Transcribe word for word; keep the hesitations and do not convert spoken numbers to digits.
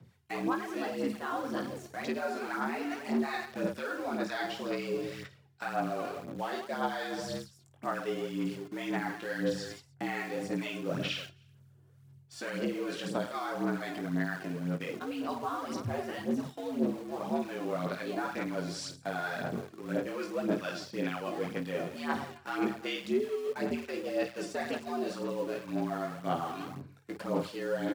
And one is like two thousands, right? two thousand nine, and that the third one is actually uh, white guys are the main actors, and it's in English. So he was just like, oh, I want to make an American movie. I mean, Obama's president. It's a whole new world. A whole new world. And yeah. Nothing was, uh, it was limitless, you know, what we could do. Yeah. Um, they do, I think they get, the second one is a little bit more of um, coherent